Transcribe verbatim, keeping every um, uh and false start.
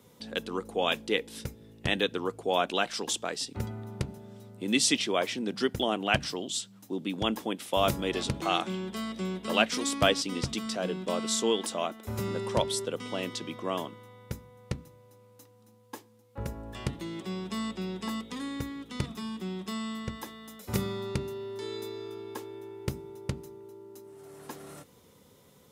at the required depth and at the required lateral spacing. In this situation, the drip line laterals will be one point five metres apart. The lateral spacing is dictated by the soil type and the crops that are planned to be grown.